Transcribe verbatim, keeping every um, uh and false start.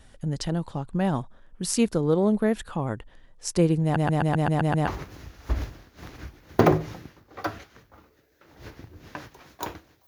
and the ten o'clock mail received a little engraved card stating that